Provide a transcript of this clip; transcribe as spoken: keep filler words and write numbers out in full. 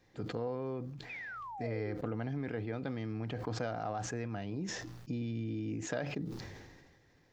Todo, eh, por lo menos en mi región, también muchas cosas a base de maíz. Y sabes que